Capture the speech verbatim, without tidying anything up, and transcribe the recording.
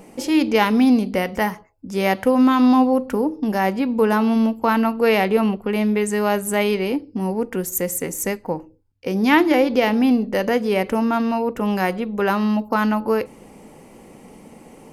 Idi Amin Dada gye yatuuma Mobutu ng'agibbula mu mukwano gwe yali omukulembeze wa Zaire Mobutu Sese Seko. Ennyanja Idi Amin Dada gye yatuuma Mobutu ng'agibbula mu mukwano gwe